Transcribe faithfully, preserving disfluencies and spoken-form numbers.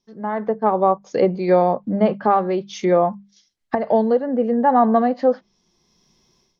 Nerede kahvaltı ediyor, ne kahve içiyor? Hani onların dilinden anlamaya çalış